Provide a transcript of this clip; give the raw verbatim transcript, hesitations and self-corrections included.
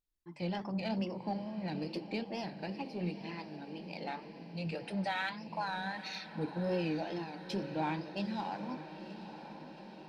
Thế là có nghĩa là mình cũng không làm việc trực tiếp với cả các khách du lịch Hàn mà mình lại làm như kiểu trung gian qua một người gọi là trưởng đoàn bên họ đúng không?